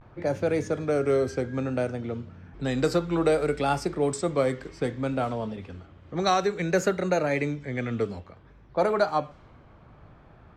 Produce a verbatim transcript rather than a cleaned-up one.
കാഫെ റേസറിൻ്റെ ഒരു സെഗ്മെൻറ്റ് ഉണ്ടായിരുന്നെങ്കിലും ഇന്ന് ഇൻ്റർസെപ്റ്ററിലൂടെ ഒരു ക്ലാസിക് റോഡ്സ്റ്റർ ബൈക്ക് സെഗ്മെൻറ്റാണ് വന്നിരിക്കുന്നത്. നമുക്ക് ആദ്യം ഇൻ്റർസെപ്റ്ററിൻ്റെ റൈഡിങ് എങ്ങനെയുണ്ടെന്ന് നോക്കാം. കുറേ കൂടെ അപ്പ്